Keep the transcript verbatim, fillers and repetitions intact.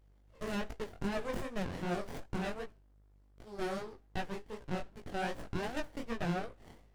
Well, if I was in a house, I would blow everything up because I have figured out